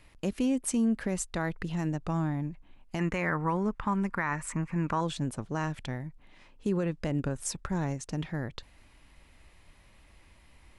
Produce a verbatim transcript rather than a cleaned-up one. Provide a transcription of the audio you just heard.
If he had seen Chris dart behind the barn, and there roll upon the grass in convulsions of laughter, he would have been both surprised and hurt.